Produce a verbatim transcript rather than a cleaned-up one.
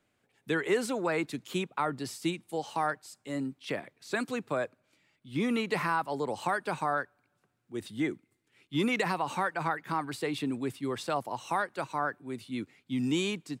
There is a way to keep our deceitful hearts in check. Simply put, you need to have a little heart-to-heart with you. You need to have a heart-to-heart conversation with yourself, a heart-to-heart with you. You need to